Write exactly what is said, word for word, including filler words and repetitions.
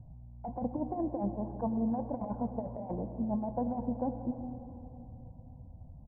A partir de entonces combinó trabajos teatrales, cinematográficos y